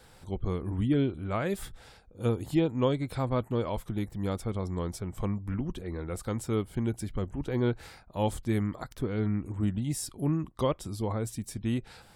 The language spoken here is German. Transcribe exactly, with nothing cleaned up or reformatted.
Gruppe Real Life. Äh, hier neu gecovert, neu aufgelegt im Jahr zwanzig neunzehn von Blutengel. Das Ganze findet sich bei Blutengel auf dem aktuellen Release Ungott, so heißt die C D.